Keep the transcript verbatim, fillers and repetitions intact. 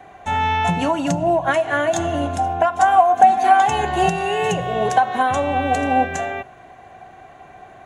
อยู่อยู่ไอไอกลับเอาไปใช้ที่อุตภเปา